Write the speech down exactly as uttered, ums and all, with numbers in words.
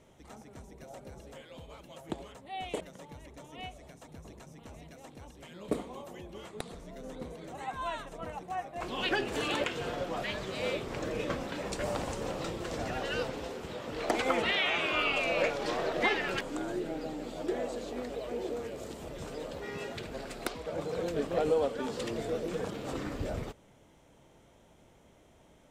Casi, casi, casi, casi. Me lo vamos a firmar. Casi, casi, casi, casi, casi, casi, casi, casi, casi, casi. Me lo vamos a firmar. Casi, casi, casi. ¡Por la fuerte, por la fuerte!